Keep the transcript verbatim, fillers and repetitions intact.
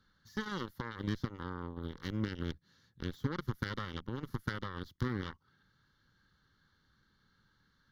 sidder for ligesom at anmelde øh, sorte forfattere eller brune forfatteres bøger.